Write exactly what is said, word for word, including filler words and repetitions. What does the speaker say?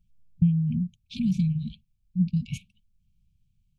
うん、ヒロさんはどうですか？